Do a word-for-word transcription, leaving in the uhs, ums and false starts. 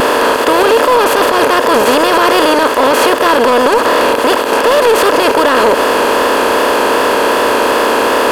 टोलीको असफलताको जिम्मेवारी लिन अस्वीकार गर्नु निकै रिस उठ्ने कुरा हो।